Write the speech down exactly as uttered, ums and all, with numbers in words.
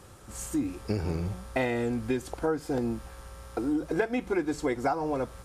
C. Mm-hmm. And this person, let me put it this way, because I don't want to